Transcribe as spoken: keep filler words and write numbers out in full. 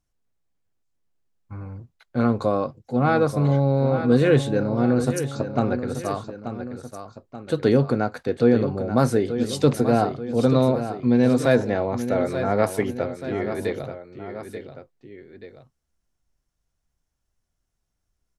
うん。なんか、この間その、無印でノンアルのシャツ買ったんだけどさ、ちょっと良くなくて、というのも、まず一つが、俺の胸のサイズに合わせたら長すぎたっていう腕が。